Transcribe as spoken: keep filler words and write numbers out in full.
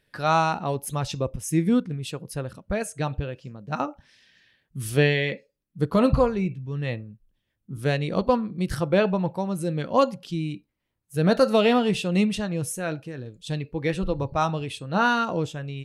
נקרא העוצמה שבפסיביות, למי שרוצה לחפש, גם פרק עם הדר, ו, וקודם כל להתבונן. ואני עוד פעם מתחבר במקום הזה מאוד, כי זה באמת הדברים הראשונים שאני עושה על כלב, שאני פוגש אותו בפעם הראשונה, או שאני